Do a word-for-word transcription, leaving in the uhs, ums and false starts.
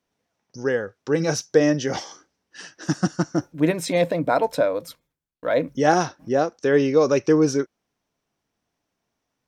Rare. Bring us Banjo. We didn't see anything Battletoads, right? Yeah. Yep. There you go. Like there was a,